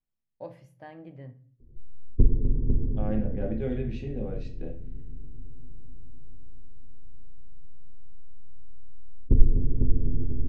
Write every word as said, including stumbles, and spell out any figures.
Ofisten gidin. Aynen. Ya bir de öyle bir şey de var işte.